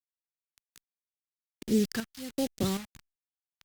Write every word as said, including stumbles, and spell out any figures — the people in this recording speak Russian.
И как я попал